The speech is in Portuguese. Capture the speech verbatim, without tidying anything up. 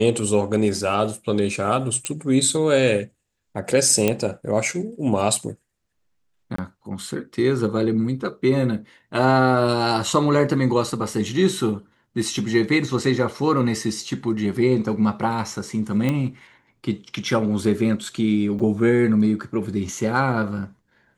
organizados, planejados, tudo isso é acrescenta. Eu acho o máximo. Ah, com certeza, vale muito a pena. Ah, sua mulher também gosta bastante disso? Desse tipo de eventos? Vocês já foram nesse tipo de evento, alguma praça assim também? Que, que tinha alguns eventos que o governo meio que providenciava?